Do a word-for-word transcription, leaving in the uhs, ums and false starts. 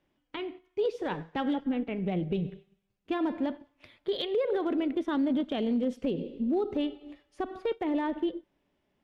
And तीसरा development and wellbeing. क्या मतलब कि इंडियन गवर्नमेंट के सामने जो चैलेंजेस थे वो थे, सबसे पहला कि